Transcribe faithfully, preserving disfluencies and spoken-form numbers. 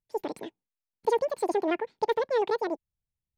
historyczna. W tysiąc pięćset sześćdziesiątym roku, piętnastoletnia Lukrecja Beach